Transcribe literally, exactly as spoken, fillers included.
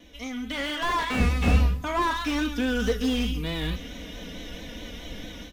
In daylight, rocking through the evening.